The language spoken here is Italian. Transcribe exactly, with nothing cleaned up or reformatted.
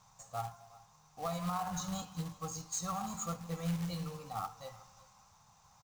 o ai margini in posizioni fortemente illuminate.